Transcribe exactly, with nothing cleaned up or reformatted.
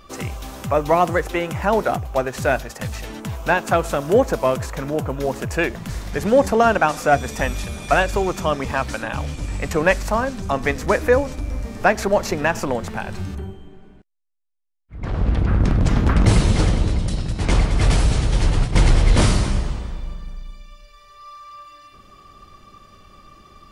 but rather it's being held up by the surface tension. That's how some water bugs can walk on water too. There's more to learn about surface tension, but that's all the time we have for now. Until next time, I'm Vince Whitfield. Thanks for watching NASA Launchpad.